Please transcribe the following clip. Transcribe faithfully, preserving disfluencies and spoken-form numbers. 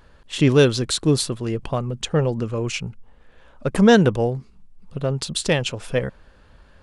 She lives exclusively upon maternal devotion, a commendable but unsubstantial fare.